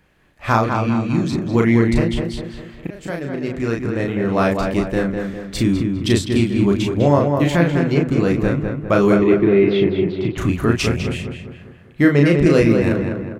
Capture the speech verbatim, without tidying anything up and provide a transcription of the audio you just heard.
How do you use it? What are your intentions? You're not trying to manipulate the men in your life to get them to just give you what you want. You're trying to manipulate them. By the way, manipulation means to tweak or change. You're manipulating them